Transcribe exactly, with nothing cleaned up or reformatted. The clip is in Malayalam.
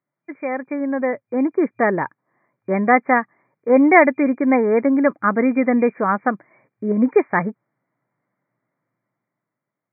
ഷെയർ ചെയ്യുന്നത് എനിക്കിഷ്ടമല്ല. എന്താച്ചാ എൻ്റെ അടുത്തിരിക്കുന്ന ഏതെങ്കിലും അപരിചിതന്റെ ശ്വാസം എനിക്ക് സഹി